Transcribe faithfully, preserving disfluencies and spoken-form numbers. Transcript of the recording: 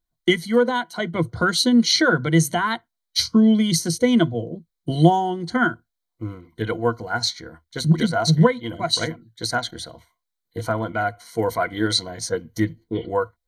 If you're that type of person, sure, but is that truly sustainable long term? Mm. Did it work last year? Just just ask. Great you know, question. Right? Just ask yourself. If I went back four or five years and I said, did it work